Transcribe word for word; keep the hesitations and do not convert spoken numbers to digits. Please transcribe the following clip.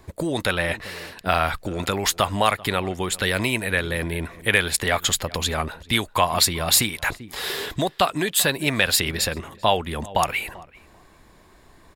kuuntelee äh, kuuntelusta, markkinaluvuista ja niin edelleen, niin edellisestä jaksosta tosiaan tiukkaa asiaa siitä. Mutta nyt sen immersiivisen audion pariin.